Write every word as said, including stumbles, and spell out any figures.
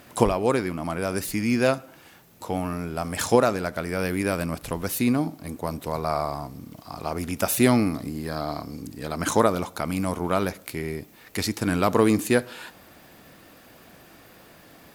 colabore de una manera decidida con la mejora de la calidad de vida de nuestros vecinos en cuanto a la, a la habilitación y a, y a la mejora de los caminos rurales que, que existen en la provincia.